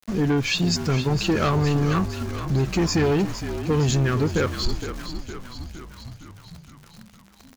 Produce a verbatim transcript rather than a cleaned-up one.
est le fils d'un banquier arménien de Kayseri, originaire de Perse.